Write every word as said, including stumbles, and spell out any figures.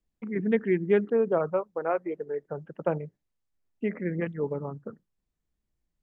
इसने Chris Gayle से ज्यादा बना दिए थे मेरे ख्याल से, पता नहीं कि क्रिस गेल ही होगा तो आंसर।